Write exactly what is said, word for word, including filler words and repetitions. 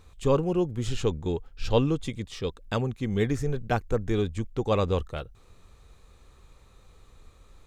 চর্মরোগ বিশেষজ্ঞ, শল্যচিকিৎসক এমনকি মেডিসিনের ডাক্তারদেরও যুক্ত করা দরকার